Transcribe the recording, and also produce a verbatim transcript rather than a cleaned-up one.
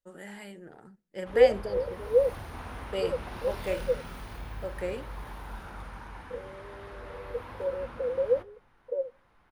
Ay, no. Es B entonces. B. Ok. Ok.